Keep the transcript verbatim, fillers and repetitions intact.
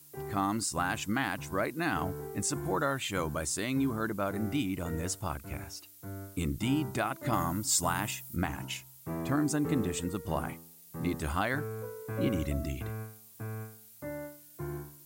com slash match right now and support our show by saying you heard about Indeed on this podcast. Indeed.com slash match. Terms and conditions apply. Need to hire? You need Indeed.